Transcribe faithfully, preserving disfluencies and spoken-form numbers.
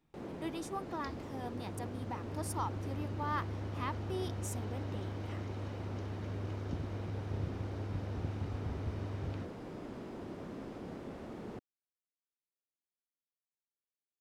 โดยในช่วงกลางเทอมเนี่ยจะมีแบบทดสอบที่เรียกว่า Happy เซเว่น Day ค่ะ